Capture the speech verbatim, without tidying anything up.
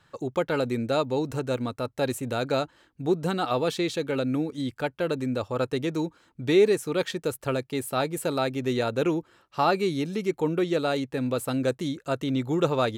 ಉಪಟಳದಿಂದ ಬೌದ್ಧಧರ್ಮ ತತ್ತರಿಸಿದಾಗ ಬುದ್ಧನ ಅವಶೇಷಗಳನ್ನು ಈ ಕಟ್ಟಡದಿಂದ ಹೊರತೆಗೆದು ಬೇರೆ ಸುರಕ್ಷಿತ ಸ್ಥಳಕ್ಕೆ ಸಾಗಿಸಲಾಗಿದೆಯಾದರೂ ಹಾಗೆ ಎಲ್ಲಿಗೆ ಕೊಂಡೊಯ್ಯಲಾಯಿತೆಂಬ ಸಂಗತಿ ಅತಿ ನಿಗೂಢವಾಗಿದೆ.